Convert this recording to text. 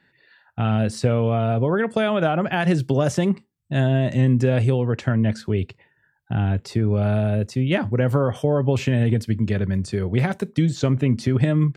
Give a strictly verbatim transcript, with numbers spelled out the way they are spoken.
Uh, so, uh, but we're going to play on without him at his blessing, uh, and uh, he'll return next week uh, to, uh, to yeah, whatever horrible shenanigans we can get him into. We have to do something to him